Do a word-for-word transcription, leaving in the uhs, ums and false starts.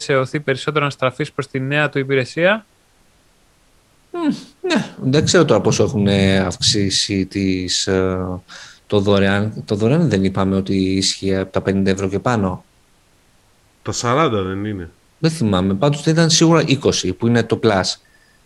οθεί περισσότερο να στραφείς προς τη νέα του υπηρεσία? Mm, ναι, δεν ξέρω τώρα πόσο έχουν αυξήσει τις, το δωρεάν. Το δωρεάν δεν είπαμε ότι ίσχυε από τα πενήντα ευρώ και πάνω. Τα σαράντα δεν είναι? Δεν θυμάμαι, πάντως ήταν σίγουρα είκοσι που είναι το Plus.